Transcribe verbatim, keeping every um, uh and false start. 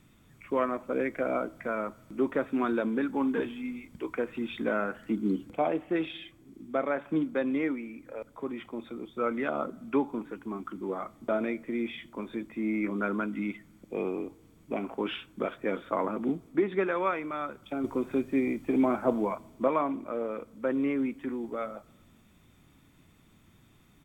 شو أنا فريقة كدوكاس مال ملبون دجي دوكاسيش لسيدني تايسش بالرسمي بنيوي كوريش كونسرت أستراليا دو كونسرت من كدوا دانيك تريش كونسرتي هنرمندي دان خوش باختيار صالح بو بيش قال أواي ما كان كونسرتي ترمان هبوا بلام بنيوي ترو با